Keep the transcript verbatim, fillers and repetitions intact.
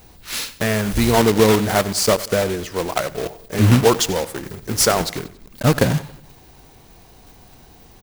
and being on the road and having stuff that is reliable and mm-hmm. works well for you and sounds good. Okay.